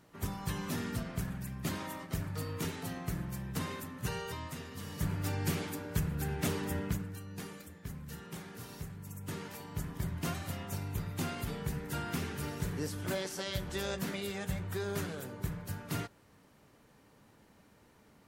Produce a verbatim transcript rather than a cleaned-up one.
This place ain't doing me any good.